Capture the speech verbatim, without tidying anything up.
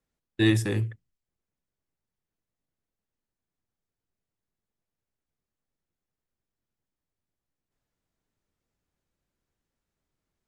Sei, sei.